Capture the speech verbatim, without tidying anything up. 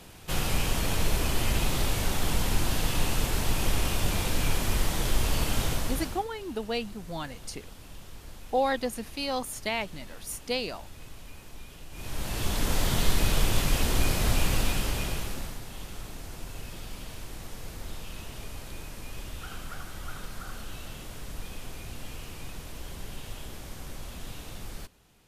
Is it going the way you want it to? Or does it feel stagnant or stale?